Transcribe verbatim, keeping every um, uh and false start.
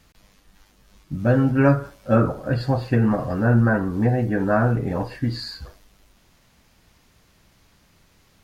Bendl œuvre essentiellement en Allemagne méridionale et en Suisse.